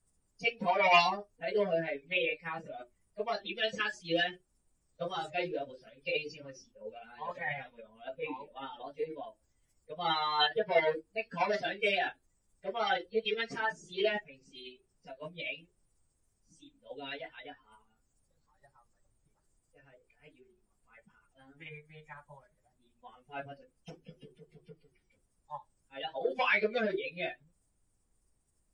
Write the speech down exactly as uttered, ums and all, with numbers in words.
清楚啦喎，睇到佢係咩嘢卡上，咁啊點樣測試咧？咁啊，梗要有部相機先可以試到㗎啦。O K， 有冇用咧？譬如啊，攞住呢部，咁啊一部 Nikon 嘅相機啊，咁啊要點樣測試咧？平時就咁影，試唔到㗎，一下一下，一下一下唔係咁，一係梗係要連環快拍啦。咩咩加科嚟嘅？連環快拍就捉捉捉捉捉捉捉捉。哦，係啊，好快咁樣去影嘅。